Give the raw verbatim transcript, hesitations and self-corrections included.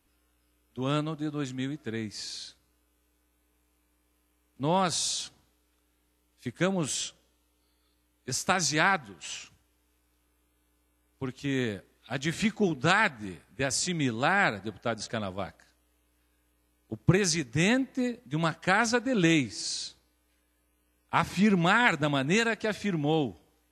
do ano de dois mil e três. Nós ficamos extasiados, porque a dificuldade de assimilar, deputado Scanavaca, o presidente de uma casa de leis afirmar da maneira que afirmou